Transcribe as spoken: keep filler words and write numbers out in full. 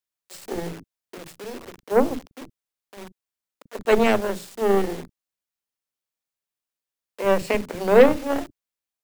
apanhava-se, era sempre noiva,